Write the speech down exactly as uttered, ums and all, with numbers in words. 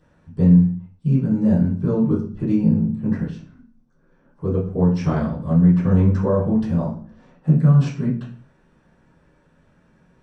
been even then filled with pity and contrition. For the poor child, on returning to our hotel, had gone straight